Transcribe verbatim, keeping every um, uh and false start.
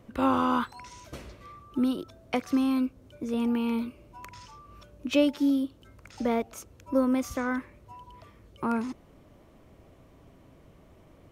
Bah. Me, X-Man, Zanman, Jakey, Bets, Little Miss Star, or